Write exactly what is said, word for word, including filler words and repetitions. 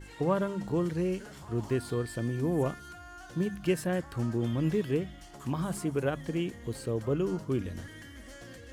ᱳᱣᱟᱨᱟᱝᱜᱚᱞ ᱨᱮ ᱨᱩᱫᱨᱮᱥᱣᱚᱨ ᱥᱟᱢᱤᱭᱟᱜ ᱢᱤᱫ ᱜᱮᱥᱟᱭ ᱛᱷᱩᱢᱵᱩ ᱢᱚᱱᱫᱤᱨ ᱨᱮ ᱢᱚᱦᱟᱥᱤᱵᱨᱟᱛᱨᱤ ᱩᱛᱥᱚᱵ ᱵᱟᱞᱩ ᱦᱩᱭ ᱞᱮᱱᱟ ᱾